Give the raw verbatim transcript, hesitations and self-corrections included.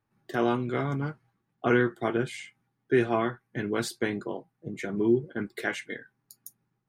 Telangana, Uttar Pradesh, Bihar and West Bengal, and Jammu and Kashmir.